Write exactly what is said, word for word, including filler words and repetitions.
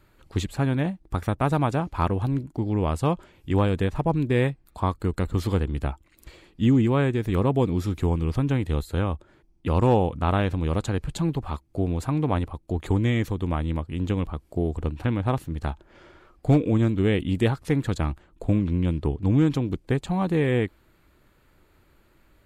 구십사 년에 박사 따자마자 바로 한국으로 와서 이화여대 사범대 과학교육과 교수가 됩니다. 이후 이화여대에서 여러 번 우수 교원으로 선정이 되었어요. 여러 나라에서 뭐 여러 차례 표창도 받고 뭐 상도 많이 받고 교내에서도 많이 막 인정을 받고 그런 삶을 살았습니다. 공오 년도에 이대 학생처장, 공육 년도 노무현 정부 때 청와대